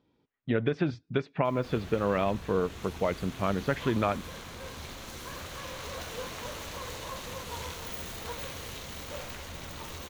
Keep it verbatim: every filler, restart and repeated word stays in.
you know, this is this promise has been around for, for quite some time. It's actually not...